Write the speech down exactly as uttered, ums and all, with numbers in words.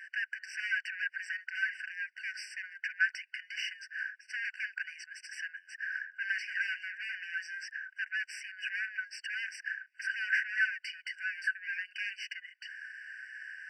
I prefer to represent life at all costs in dramatic conditions. Third companies, Mister Simmons. Unless you have the realizes that what seems romance to us was harsh reality to those who were engaged in it.